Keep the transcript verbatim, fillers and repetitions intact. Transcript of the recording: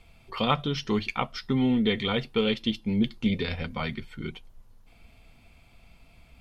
Demokratisch durch Abstimmung der gleichberechtigten Mitglieder herbeigeführt.